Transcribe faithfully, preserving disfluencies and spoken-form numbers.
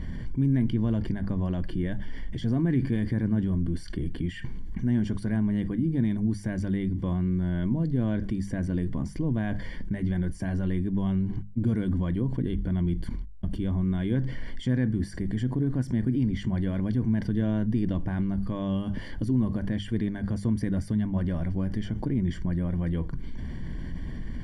Mindenki valakinek a valakie, és az amerikaiak erre nagyon büszkék is. Nagyon sokszor elmondják, hogy igen, én húsz százalékban magyar, tíz százalékban szlovák, negyvenöt százalékban görög vagyok, vagy éppen amit aki ahonnan jött, és erre büszkék. És akkor ők azt mondják, hogy én is magyar vagyok, mert hogy a dédapámnak, a, az unokatestvérének a szomszédasszonya magyar volt, és akkor én is magyar vagyok.